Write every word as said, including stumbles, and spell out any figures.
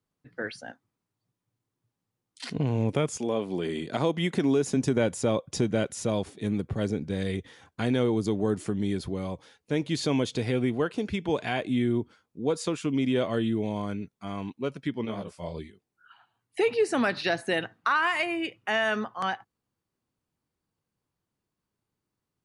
person. Oh, that's lovely. I hope you can listen to that self to that self in the present day. I know it was a word for me as well. Thank you so much to Haley. Where can people at you? What social media are you on? Um, let the people know how to follow you. Thank you so much, Justin. I am on